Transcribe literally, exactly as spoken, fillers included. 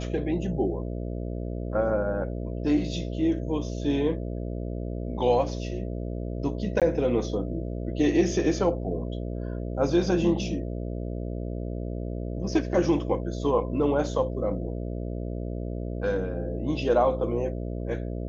que é bem de boa. Uh, desde que você goste do que está entrando na sua vida. Porque esse, esse é o ponto. Às vezes a gente... Você ficar junto com uma pessoa não é só por amor. É, em geral também é, é